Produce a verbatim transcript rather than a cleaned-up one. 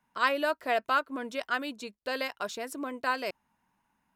आयलो खेळपाक म्हणजे आमी जिखतले अशेंच म्हणटाले.